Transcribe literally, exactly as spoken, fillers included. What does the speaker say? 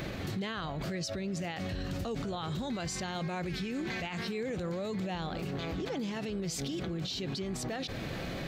Now, Chris brings that Oklahoma-style barbecue back here to the Rogue Valley, even having mesquite wood shipped in special.